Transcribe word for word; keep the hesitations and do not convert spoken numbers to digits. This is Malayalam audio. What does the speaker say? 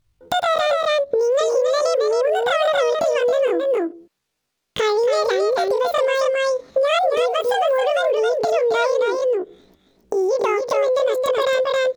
ഈ ഡോക്യുമെന്റ് നഷ്ടപ്പെടാൻ